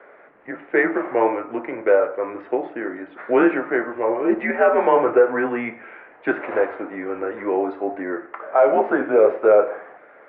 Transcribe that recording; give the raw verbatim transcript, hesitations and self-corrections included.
Your favorite moment, looking back on this whole series, what is your favorite moment? Do you have a moment that really just connects with you and that you always hold dear? I will say this, that